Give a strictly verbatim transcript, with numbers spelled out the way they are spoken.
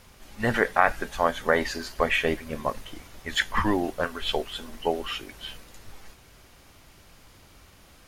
Never advertise races by shaving a monkey; it's cruel and results in lawsuits.